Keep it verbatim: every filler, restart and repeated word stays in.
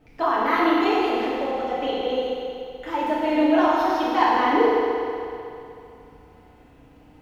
ก่อนหน้านี้ก็เห็นทำตัวปกติดีใครจะไปรู้เราว่าเขาคิดแบบนั้น